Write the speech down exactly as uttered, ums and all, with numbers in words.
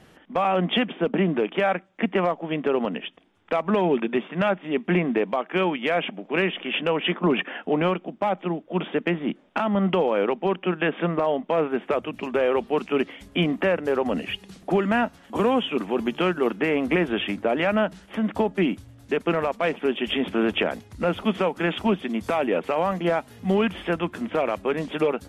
ba încep să prindă chiar câteva cuvinte românești. Tabloul de destinație e plin de Bacău, Iași, București, Chișinău și Cluj, uneori cu patru curse pe zi. Amândouă aeroporturile sunt la un pas de statutul de aeroporturi interne românești. Culmea, grosul vorbitorilor de engleză și italiană sunt copii de până la paisprezece-cincisprezece ani. Născuți sau crescuți în Italia sau Anglia, mulți se duc în țara părinților